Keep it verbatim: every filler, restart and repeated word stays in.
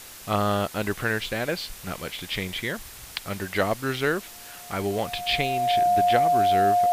Uh, under printer status, not much to change here. Under job reserve, I will want to change the job reserve